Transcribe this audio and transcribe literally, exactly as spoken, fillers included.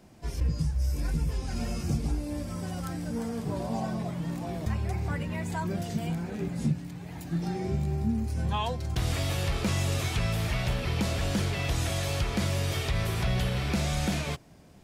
Recording yourself, Nick? No.